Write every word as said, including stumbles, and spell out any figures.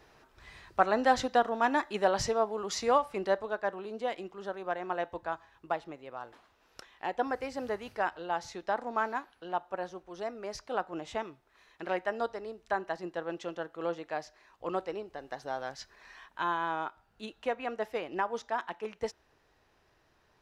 Parlem de la ciutat romana i de la seva evolució fins a l'època carolíngia, inclús arribarem a l'època baixmedieval. Tanmateix hem de dir que la ciutat romana la pressuposem més que la coneixem. En realitat no tenim tantes intervencions arqueològiques o no tenim tantes dades. I què havíem de fer? Anar a buscar aquell test